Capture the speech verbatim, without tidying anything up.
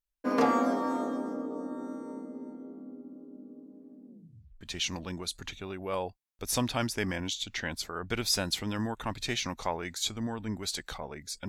computational linguists particularly well, but sometimes they manage to transfer a bit of sense from their more computational colleagues to the more linguistic colleagues and